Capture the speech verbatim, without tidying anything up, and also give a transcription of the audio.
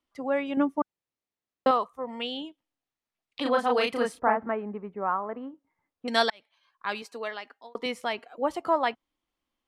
to wear uniform. So for me, it was a way to express my individuality. You know, like I used to wear like all this like what's it called like